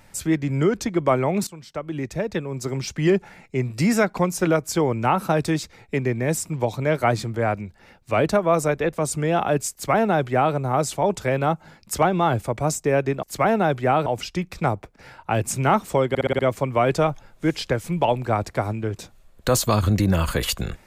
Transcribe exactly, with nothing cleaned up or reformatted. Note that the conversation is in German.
dass wir die nötige Balance und Stabilität in unserem Spiel in dieser Konstellation nachhaltig in den nächsten Wochen erreichen werden. Walter war seit etwas mehr als zweieinhalb Jahren H S V-Trainer. Zweimal verpasste er den zweieinhalb Jahre Aufstieg knapp. Als Nachfolger von Walter wird Steffen Baumgart gehandelt. Das waren die Nachrichten.